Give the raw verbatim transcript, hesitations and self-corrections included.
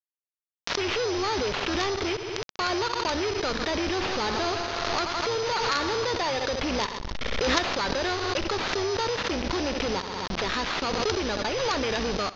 ସେହି ନୂଆ ରେଷ୍ଟୁରାଣ୍ଟରେ ପାଲକ ପନିର ତରକାରୀର ସ୍ୱାଦ ଅତ୍ୟନ୍ତ ଆନନ୍ଦଦାୟକ ଥିଲା। ଏହା ସ୍ୱାଦର ଏକ ସୁନ୍ଦର ସିମ୍ଫୋନି ଥିଲା ଯାହା ସବୁଦିନ ପାଇଁ ମନେ ରହିବ।